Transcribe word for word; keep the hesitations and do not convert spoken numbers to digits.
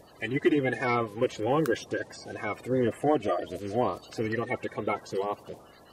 And you could even have much longer sticks and have three or four jars if you want, so that you don't have to come back so often.